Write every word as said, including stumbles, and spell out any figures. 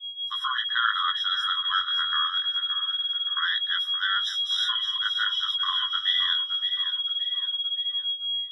But for me, paradox is that we're the horizon, right? If there's so, if there's just bound to be